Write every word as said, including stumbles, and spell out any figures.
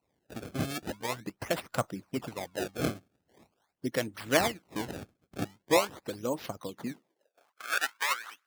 above the test copy, which is our bubble. We can drag this above the low faculty